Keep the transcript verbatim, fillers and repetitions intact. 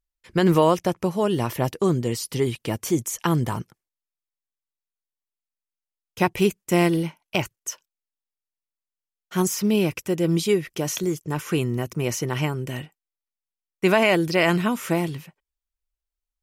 men valt att behålla för att understryka tidsandan. Kapitel ett. Han smekte det mjuka slitna skinnet med sina händer. Det var äldre än han själv.